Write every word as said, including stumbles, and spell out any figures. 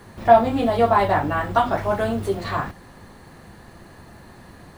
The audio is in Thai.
เราไม่มีนโยบายแบบนั้นต้องขอโทษด้วยจริงๆค่ะ